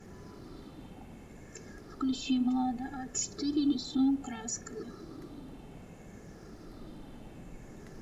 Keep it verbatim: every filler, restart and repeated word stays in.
Включи Влада а четыре, рисуем красками.